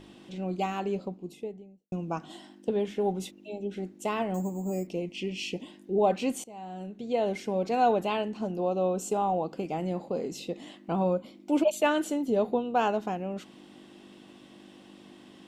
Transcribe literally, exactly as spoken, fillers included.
这种压力和不确定性吧，特别是我不确定就是家人会不会给支持。我之前毕业的时候真的我家人很多都希望我可以赶紧回去，然后不说相亲结婚吧，的反正